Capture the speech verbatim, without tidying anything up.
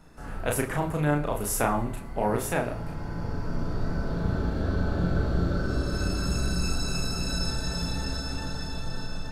as a component of a sound or a setup.